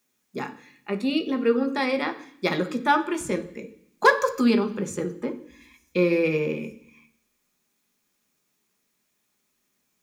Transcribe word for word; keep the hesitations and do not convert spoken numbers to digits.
Ya, aquí la pregunta era, ya, los que estaban presentes, ¿cuántos estuvieron presentes? Eh,